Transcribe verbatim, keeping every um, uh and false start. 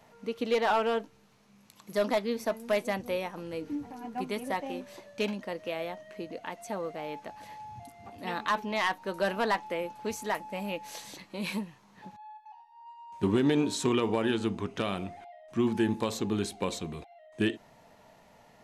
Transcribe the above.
देखि लिएर और जोंका की सब पहचानते हैं। हमने विदेश जाके ट्रेनिंग करके आया, फिर अच्छा हो गया। तो आपने आपको गर्व लगता है, खुश लगते हैं। The women solar warriors of Bhutan prove the impossible is possible. They